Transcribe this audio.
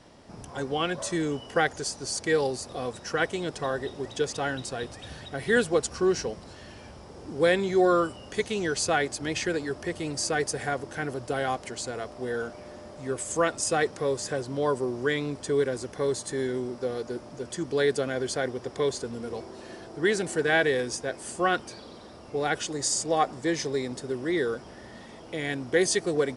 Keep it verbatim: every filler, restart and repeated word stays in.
I wanted to practice the skills of tracking a target with just iron sights. Now here's what's crucial. When you're picking your sights, make sure that you're picking sights that have a kind of a diopter setup where your front sight post has more of a ring to it as opposed to the, the, the two blades on either side with the post in the middle. The reason for that is that front will actually slot visually into the rear, and basically what it